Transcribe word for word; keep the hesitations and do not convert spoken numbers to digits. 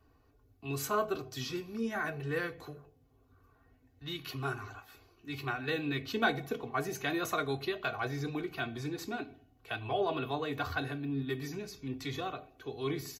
مصادرة جميع أملاكه ليك ما نعرف ليك مع لأن كيما قلت لكم عزيز كان يسرق وكيقر. عزيز مولي كان بيزنس مان، كان معظم الفالي يدخلها من البيزنس من التجارة تو أوريس